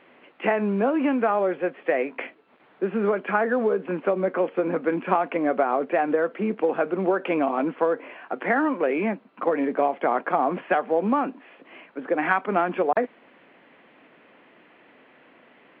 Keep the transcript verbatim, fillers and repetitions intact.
ten million dollars at stake. This is what Tiger Woods and Phil Mickelson have been talking about, and their people have been working on for, apparently, according to golf dot com, several months. It was going to happen on July